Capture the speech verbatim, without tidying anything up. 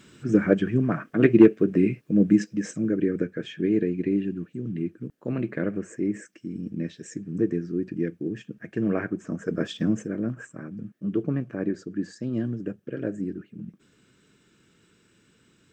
da Rádio Rio Mar. Alegria poder, como bispo de São Gabriel da Cachoeira, Igreja do Rio Negro, comunicar a vocês que nesta segunda, dezoito de agosto, aqui no Largo de São Sebastião, será lançado um documentário sobre os cem anos da Prelazia do Rio Negro.